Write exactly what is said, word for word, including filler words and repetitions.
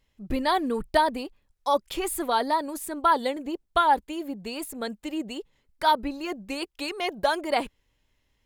ਬਿਨਾਂ ਨੋਟਾਂ ਦੇ ਔਖੇ ਸਵਾਲਾਂ ਨੂੰ ਸੰਭਾਲਣ ਦੀ ਭਾਰਤੀ ਵਿਦੇਸ ਮੰਤਰੀ ਦੀ ਕਾਬਲੀਅਤ ਦੇਖ ਕੇ ਮੈਂ ਦੰਗ ਰਹਿ